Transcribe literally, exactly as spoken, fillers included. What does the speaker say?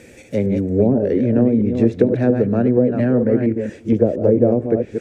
and you want, you know, and you just don't have the money right now, or maybe you got laid off, but